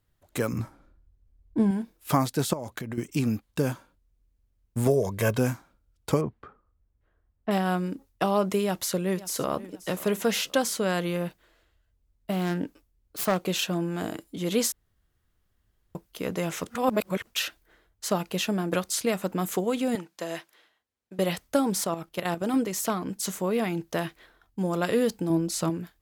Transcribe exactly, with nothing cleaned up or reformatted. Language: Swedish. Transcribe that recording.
boken mm. fanns det saker du inte vågade ta upp? Um, ja, det är absolut så. För det första så är det ju um, saker som jurist och det har fått bort saker som är brottsliga, för att man får ju inte berätta om saker, även om det är sant så får jag inte måla ut någon som